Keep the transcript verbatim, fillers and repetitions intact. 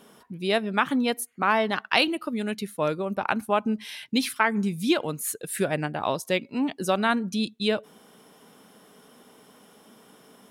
wir, wir machen jetzt mal eine eigene Community-Folge und beantworten nicht Fragen, die wir uns füreinander ausdenken, sondern die ihr